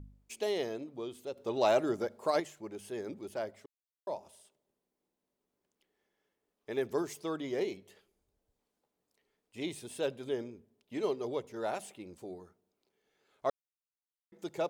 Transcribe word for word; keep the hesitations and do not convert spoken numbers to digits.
understand was that the ladder that Christ would ascend was actually the cross. And in verse thirty-eight, Jesus said to them, "You don't know what you're asking for. Are you the cup